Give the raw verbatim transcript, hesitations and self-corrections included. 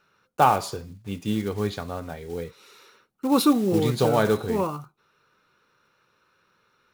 大神，你第一个会想到哪一位？如果是我，古今中外都可以。